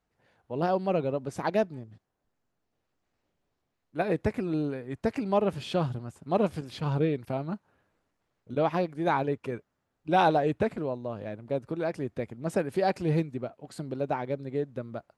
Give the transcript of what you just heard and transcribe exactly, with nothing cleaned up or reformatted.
والله اول مره اجرب بس عجبني. لا يتاكل، يتاكل مره في الشهر مثلا، مره في الشهرين، فاهمه؟ اللي هو حاجه جديده عليك كده. لا لا يتاكل والله، يعني بجد كل الاكل يتاكل. مثلا في اكل هندي بقى، اقسم بالله ده عجبني جدا بقى.